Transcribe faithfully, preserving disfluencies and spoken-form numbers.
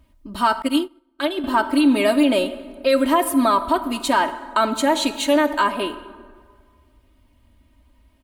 भाकरी आणि भाकरी मिळविणे एवढाच माफक विचार आमच्या शिक्षणात आहे.